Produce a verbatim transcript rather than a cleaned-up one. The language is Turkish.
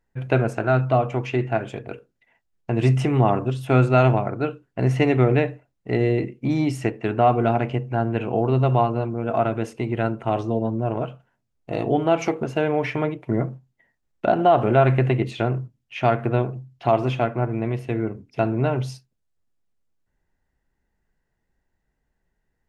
Rap'te mesela daha çok şey tercih ederim. Hani ritim vardır, sözler vardır. Hani seni böyle e, iyi hissettirir, daha böyle hareketlendirir. Orada da bazen böyle arabeske giren tarzda olanlar var. E, onlar çok mesela benim hoşuma gitmiyor. Ben daha böyle harekete geçiren şarkıda tarzda şarkılar dinlemeyi seviyorum. Sen dinler misin?